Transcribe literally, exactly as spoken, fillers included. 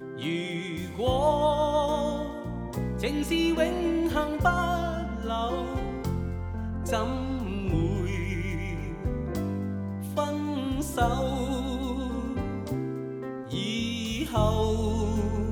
如果情是永恒不朽，怎會分手？以後